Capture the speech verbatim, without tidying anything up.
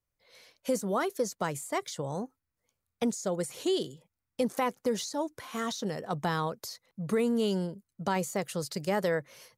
His wife is bisexual, and so is he. In fact, they're so passionate about bringing bisexuals together